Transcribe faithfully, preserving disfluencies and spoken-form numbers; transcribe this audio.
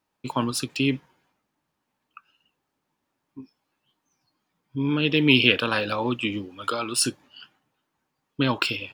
มีความรู้สึกที่ ไม่ได้มีเหตุอะไร แล้วอยู่ ๆ มันก็รู้สึก ไม่โอเค